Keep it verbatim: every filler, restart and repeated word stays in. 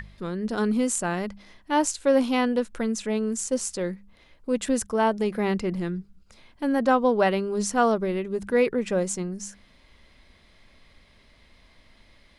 Sigismund, on his side, asked for the hand of Prince Ring's sister, which was gladly granted him, and the double wedding was celebrated with great rejoicings.